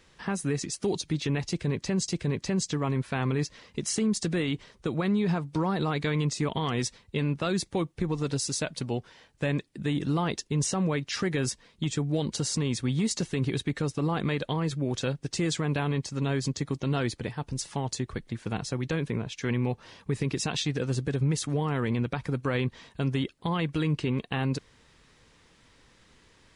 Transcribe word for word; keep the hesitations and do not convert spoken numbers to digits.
has this. It's thought to be genetic, and it tends to and it tends to run in families. It seems to be that when you have bright light going into your eyes in those people that are susceptible, then the light in some way triggers you to want to sneeze. We used to think it was because the light made eyes water, the tears ran down into the nose and tickled the nose, but it happens far too quickly for that. So we don't think that's true anymore. We think it's actually that there's a bit of miswiring in the back of the brain, and the eye blinking and